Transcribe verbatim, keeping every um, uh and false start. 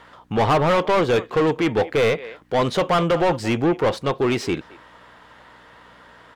মহাভাৰতৰ যক্ষৰূপী বকে পঞ্চপাণ্ডৱক যিবোৰ প্ৰশ্ন কৰিছিল